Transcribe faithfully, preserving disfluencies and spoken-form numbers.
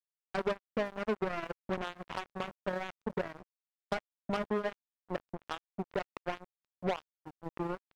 I won't say another word when I have had my say out today, but, my dear, let me ask you just one, what did you do it